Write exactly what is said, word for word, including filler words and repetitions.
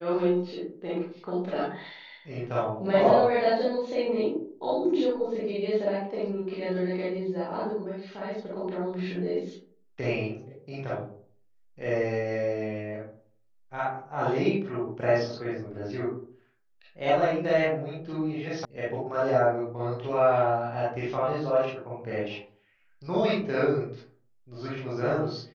Realmente tenho que comprar. Então, Mas eu, na ó, verdade, eu não sei nem onde eu conseguiria. Será que tem criador legalizado? Como é que faz pra comprar um bicho desse? tem. Então, é, a, a lei para essas coisas no Brasil, ela ainda é muito engessada, é pouco maleável quanto a, a ter fauna exótica como pet. No entanto, nos últimos anos,